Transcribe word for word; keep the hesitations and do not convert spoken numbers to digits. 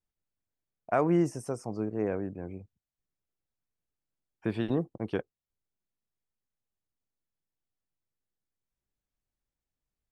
Ah oui, c'est ça, cent degrés. Ah oui, bien vu. C'est fini? Ok.